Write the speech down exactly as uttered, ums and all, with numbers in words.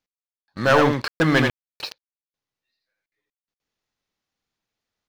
Mewn pum munud.